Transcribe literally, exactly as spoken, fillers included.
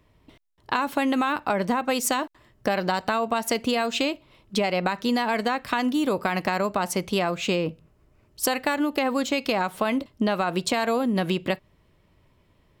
આ ફંડમાં અડધા પૈસા કરદાતાઓ પાસેથી આવશે, જ્યારે બાકીના અડધા ખાનગી રોકાણકારો પાસેથી આવશે. સરકારનું કહેવું છે કે આ ફંડ નવા વિચારો, નવી પ્રક્રિયા